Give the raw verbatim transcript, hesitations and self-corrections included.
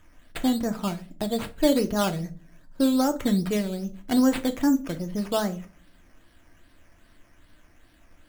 tender heart of his pretty daughter, who loved him dearly and was the comfort of his life.